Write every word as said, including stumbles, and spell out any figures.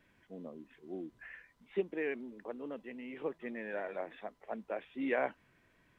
uno dice, uy. Siempre cuando uno tiene hijos tiene la, la fantasía